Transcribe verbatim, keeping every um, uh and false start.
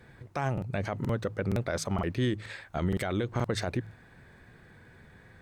ตั้งนะครับไม่ว่าจะเป็นตั้งแต่สมัยที่มีการเลือกพรรคประชาธิ